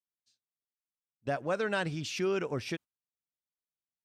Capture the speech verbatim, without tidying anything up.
that whether or not he should or should